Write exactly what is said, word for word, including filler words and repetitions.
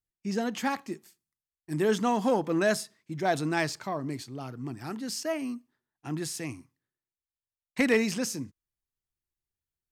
he's unattractive. And there's no hope unless he drives a nice car and makes a lot of money. I'm just saying. I'm just saying. Hey, ladies, listen.